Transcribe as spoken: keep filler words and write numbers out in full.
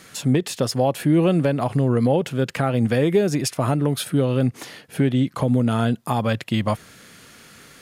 Mit das Wort führen, wenn auch nur remote, wird Karin Welge. Sie ist Verhandlungsführerin für die kommunalen Arbeitgeber.